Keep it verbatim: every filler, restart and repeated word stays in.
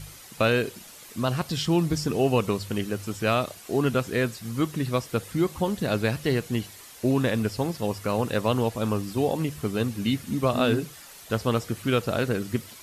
Weil man hatte schon ein bisschen Overdose, finde ich, letztes Jahr, ohne dass er jetzt wirklich was dafür konnte. Also er hat ja jetzt nicht ohne Ende Songs rausgehauen, er war nur auf einmal so omnipräsent, lief überall, mhm. dass man das Gefühl hatte, Alter, es gibt